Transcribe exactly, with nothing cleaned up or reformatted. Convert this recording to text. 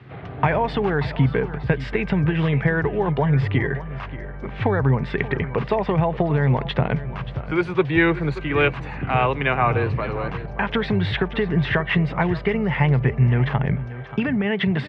I also wear a ski bib that states I'm visually impaired or a blind skier, for everyone's safety, but it's also helpful during lunchtime. So this is the view from the ski lift. Uh, let me know how it is, by the way. After some descriptive instructions, I was getting the hang of it in no time, even managing to